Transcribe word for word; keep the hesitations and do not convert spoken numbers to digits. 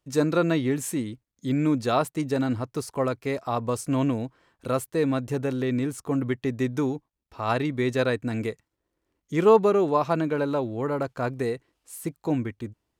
ಜನ್ರನ್ನ ಇಳ್ಸಿ, ಇನ್ನೂ ಜಾಸ್ತಿ ಜನನ್ ಹತ್ತುಸ್ಕೊಳಕ್ಕೆ ಆ ಬಸ್ನೋನು ರಸ್ತೆ ಮಧ್ಯದಲ್ಲೇ ನಿಲ್ಸ್ಕೊಂಡ್ಬಿಟಿದ್ದಿದ್ದು ಭಾರಿ ಬೇಜಾರಾಯ್ತ್ ನಂಗೆ. ಇರೋಬರೋ ವಾಹನಗಳೆಲ್ಲ ಓಡಾಡಕ್ಕಾಗ್ದೇ ಸಿಕ್ಕೊಂಬಿಟಿದ್ವು.